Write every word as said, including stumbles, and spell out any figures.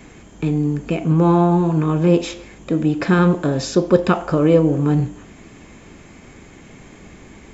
and get more knowledge to become a super top career woman